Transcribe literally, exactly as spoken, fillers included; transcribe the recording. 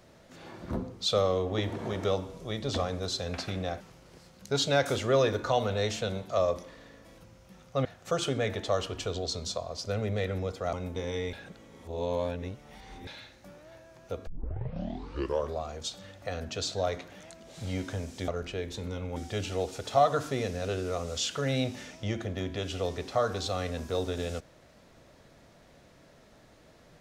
So we, we, build, we designed this N T neck. This neck is really the culmination of, let me, first we made guitars with chisels and saws, then we made them with one day, the our lives. And just like you can do water jigs and then with digital photography and edit it on a screen, you can do digital guitar design and build it in a